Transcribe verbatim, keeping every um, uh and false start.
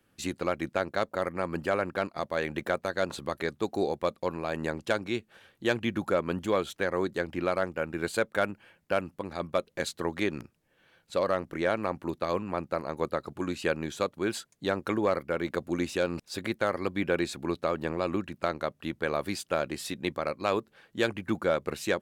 Polisi telah ditangkap karena menjalankan apa yang dikatakan sebagai toko obat online yang canggih yang diduga menjual steroid yang dilarang dan diresepkan dan penghambat estrogen. Seorang pria enam puluh tahun mantan anggota kepolisian New South Wales yang keluar dari kepolisian sekitar lebih dari sepuluh tahun yang lalu ditangkap di Bella Vista di Sydney Barat Laut yang diduga bersiap